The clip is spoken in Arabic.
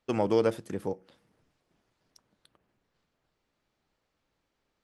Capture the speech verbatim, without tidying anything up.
الموضوع ده في التليفون.